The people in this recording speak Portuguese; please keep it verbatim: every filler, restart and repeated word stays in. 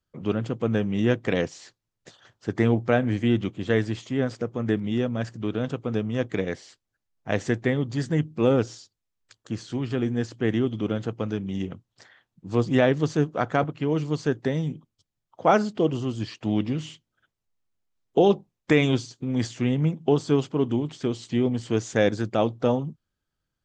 durante a pandemia cresce. Você tem o Prime Video, que já existia antes da pandemia, mas que durante a pandemia cresce. Aí você tem o Disney Plus, que surge ali nesse período durante a pandemia. Vo- E aí você acaba que hoje você tem quase todos os estúdios, ou tem os- um streaming, ou seus produtos, seus filmes, suas séries e tal, estão